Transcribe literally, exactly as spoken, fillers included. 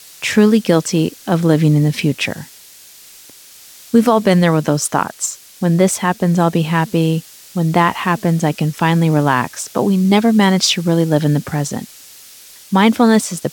truly guilty of living in the future. We've all been there with those thoughts. When this happens, I'll be happy. When that happens, I can finally relax. But we never manage to really live in the present. Mindfulness is the